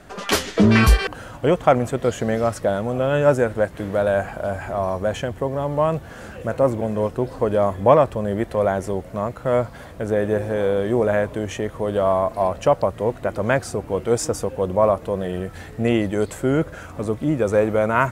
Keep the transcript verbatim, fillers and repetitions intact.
A J harmincötösről még azt kell elmondani, hogy azért vettük bele a versenyprogramban, mert azt gondoltuk, hogy a balatoni vitorlázóknak ez egy jó lehetőség, hogy a, a csapatok, tehát a megszokott, összeszokott balatoni négy-öt fők, azok így az egyben át